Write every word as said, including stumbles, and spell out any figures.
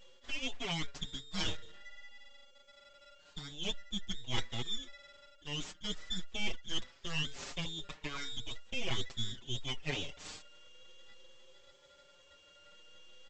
Move on to the next. He looked at the weapon, as if he thought it had some kind of authority over us.